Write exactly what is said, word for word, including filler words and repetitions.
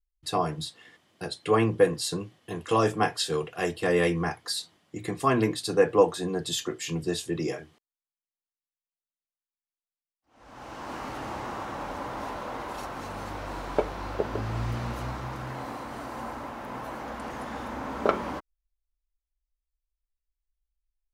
times. That's Dwayne Benson and Clive Maxfield, aka Max. You can find links to their blogs in the description of this video.